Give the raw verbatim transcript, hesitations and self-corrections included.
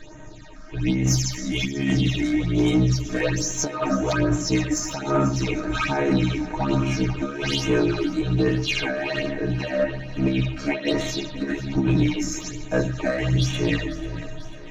Once it's something highly consequential in the trial that may classically please attention.